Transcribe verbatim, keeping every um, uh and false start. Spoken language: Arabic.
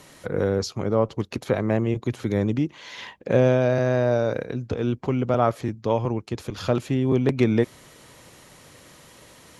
آه، اسمه ايه دوت، والكتف امامي وكتف جانبي. آه، الد- البول بلعب في الظهر والكتف الخلفي، والليج الليج